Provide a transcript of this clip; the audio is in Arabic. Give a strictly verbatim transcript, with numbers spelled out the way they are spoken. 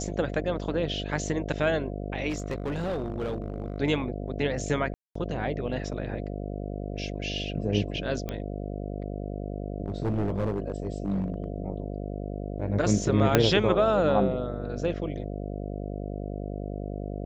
بس انت محتاجها ما تاخدهاش، حاسس ان انت فعلا عايز تاكلها، ولو الدنيا والدنيا مأزمة معاك خدها عادي ولا هيحصل اي حاجه، مش مش زي مش مش ازمه يعني. وصول للغرض الاساسي من الموضوع. انا بس كنت من مع غيرك الجيم كده غصب عني. بقى زي الفل يعني.